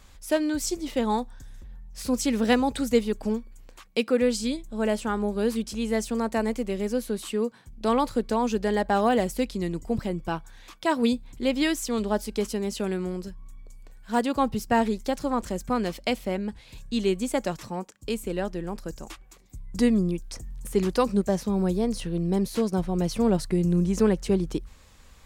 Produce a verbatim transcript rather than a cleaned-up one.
Sommes-nous si différents ? Sont-ils vraiment tous des vieux cons ? Écologie, relations amoureuses, utilisation d'internet et des réseaux sociaux. Dans l'entretemps, je donne la parole à ceux qui ne nous comprennent pas. Car oui, les vieux aussi ont le droit de se questionner sur le monde. Radio Campus Paris quatre-vingt-treize virgule neuf F M, il est dix-sept heures trente et c'est l'heure de l'entretemps. Deux minutes, c'est le temps que nous passons en moyenne sur une même source d'information lorsque nous lisons l'actualité.